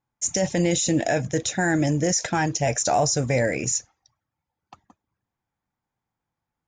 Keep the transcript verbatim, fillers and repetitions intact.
This definition of the term in this context also varies.